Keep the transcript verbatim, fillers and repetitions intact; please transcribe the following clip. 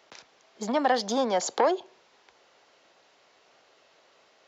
С днем рождения спой!